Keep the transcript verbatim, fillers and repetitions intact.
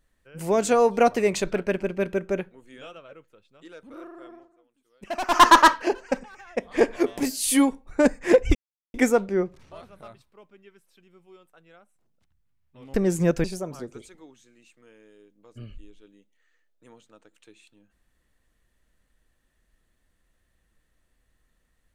Włączę obroty większe, per, per, per, per, per, per. Mówiłem? No dawaj, rób coś, no. Ile per, per Pciu! I go zabił. Można zabić propy nie wystrzeliwując ani raz? No, ty mnie zgniotłeś, się sam zgniotłeś. Dlaczego użyliśmy bazuki, jeżeli nie można tak wcześnie?